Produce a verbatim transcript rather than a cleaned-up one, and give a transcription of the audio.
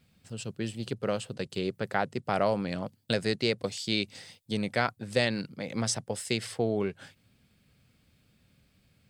ο οποίος βγήκε πρόσφατα και είπε κάτι παρόμοιο, δηλαδή ότι η εποχή γενικά δεν μας αποθεί full